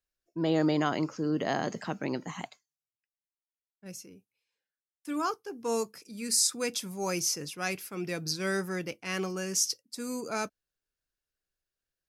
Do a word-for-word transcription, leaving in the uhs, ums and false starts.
may or may not include uh, the covering of the head. I see. Throughout the book, you switch voices, right? From the observer, the analyst, to uh,